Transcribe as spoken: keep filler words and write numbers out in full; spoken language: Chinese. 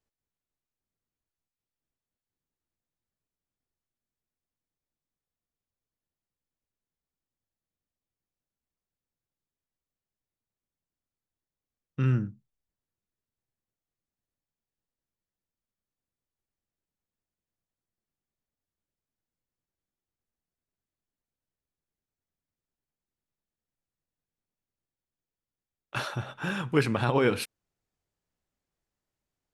嗯为什么还会有